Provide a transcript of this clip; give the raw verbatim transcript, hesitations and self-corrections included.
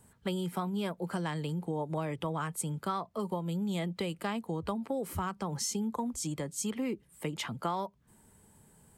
另一方面，乌克兰邻国摩尔多瓦警告，俄国明年对该国东部发动新攻击的几率非常高。